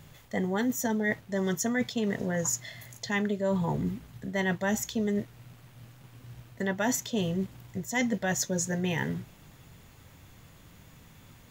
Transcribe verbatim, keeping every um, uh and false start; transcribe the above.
Then one summer, then when summer came, it was time to go home. Then a bus came in. Then a bus came. Inside the bus was the man.